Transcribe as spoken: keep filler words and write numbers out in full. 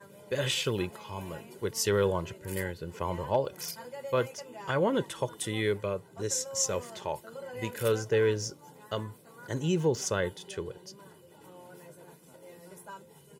especially common with serial entrepreneurs and founderholics. But I want to talk to you about this self-talk because there is um, an evil side to it.